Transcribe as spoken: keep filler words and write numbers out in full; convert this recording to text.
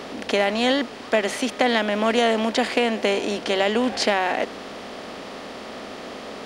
Que Daniel persista en la memoria de mucha gente y que la lucha